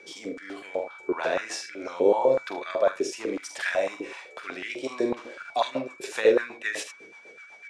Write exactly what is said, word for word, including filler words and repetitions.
im Büro Rise Law. Du arbeitest hier mit drei Kolleginnen an Fällen des